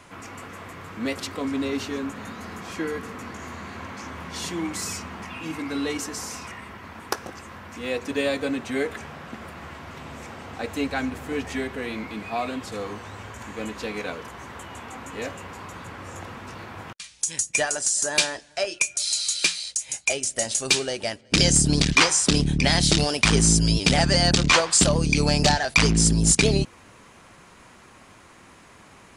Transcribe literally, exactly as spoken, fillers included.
Match combination, shirt, shoes, even the laces. Yeah, today I'm gonna jerk. I think I'm the first jerker in, in Holland, so we're gonna check it out. Yeah? Dollar sign H. A stands for hooligan. Miss me, miss me, now she wanna kiss me. Never ever broke, so you ain't gotta fix me. Skinny.